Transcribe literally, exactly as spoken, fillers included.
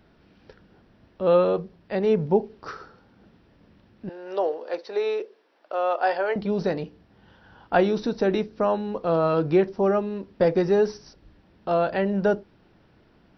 Uh, any book? No, actually uh, I haven't used any. I used to study from uh, Gate Forum packages, uh, and the